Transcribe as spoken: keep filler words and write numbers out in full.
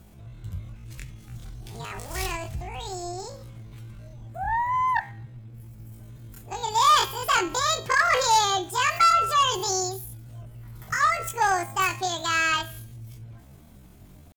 Now one oh three. Woo! Look at this. There's a big pole here. Jumbo jerseys. Old school stuff here, guys.